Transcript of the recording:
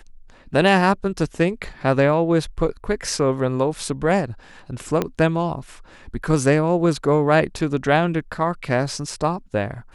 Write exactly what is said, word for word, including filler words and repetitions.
Then I happened to think how they always put quicksilver in loaves of bread and float them off, because they always go right to the drowned carcass and stop there.